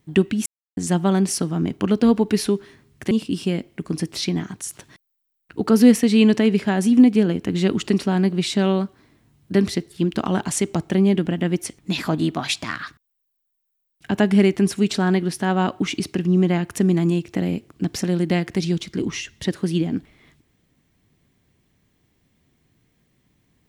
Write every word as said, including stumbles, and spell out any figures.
do písně zavalen sovami. Podle toho popisu, kterých jich je dokonce třináct. Ukazuje se, že Jinotaj vychází v neděli, takže už ten článek vyšel den předtím, to ale asi patrně do Bradavic nechodí pošta. A tak Harry ten svůj článek dostává už i s prvními reakcemi na něj, které napsali lidé, kteří ho četli už předchozí den.